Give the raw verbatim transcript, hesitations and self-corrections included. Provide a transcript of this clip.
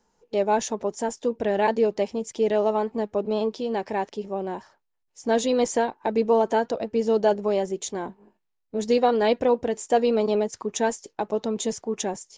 je vášho podcastu pre radiotechnicky relevantné podmienky na krátkych vlnách. Snažíme sa, aby bola táto epizóda dvojazyčná. Vždy vám najprv predstavíme nemeckú časť a potom českú časť.